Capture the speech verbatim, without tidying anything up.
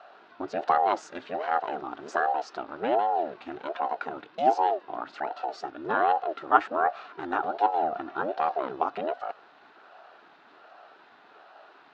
Once you've done this, if you have a lot of zombies still remaining, you can enter the code EASY or three two seven nine into Rushmore, and that will give you an undead man walking your foot.